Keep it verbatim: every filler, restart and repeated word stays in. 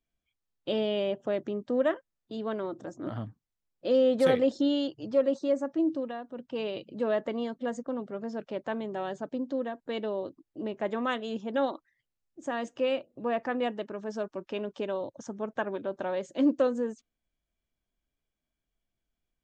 eh, fue pintura y bueno, otras, ¿no? Ajá. Eh, yo Sí. elegí, yo elegí esa pintura porque yo había tenido clase con un profesor que también daba esa pintura, pero me cayó mal y dije, no, ¿sabes qué? Voy a cambiar de profesor porque no quiero soportármelo otra vez. Entonces,